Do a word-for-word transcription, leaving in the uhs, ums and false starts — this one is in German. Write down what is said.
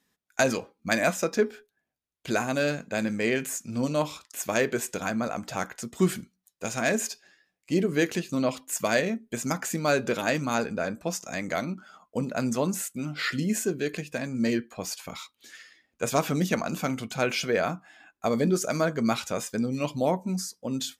Also, mein erster Tipp: Plane deine Mails nur noch zwei bis dreimal am Tag zu prüfen. Das heißt, geh du wirklich nur noch zwei bis maximal dreimal in deinen Posteingang und ansonsten schließe wirklich dein Mail-Postfach. Das war für mich am Anfang total schwer, aber wenn du es einmal gemacht hast, wenn du nur noch morgens und